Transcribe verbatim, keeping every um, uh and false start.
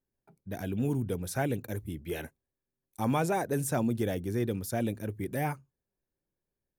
da almuru da misalin ƙarfe biyar, amma za a ɗan samu giragizai da misalin ƙarfe ɗaya